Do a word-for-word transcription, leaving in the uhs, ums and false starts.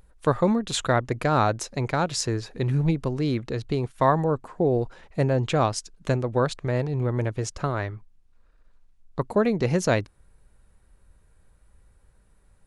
For Homer described the gods and goddesses in whom he believed as being far more cruel and unjust than the worst men and women of his time. According to his idea,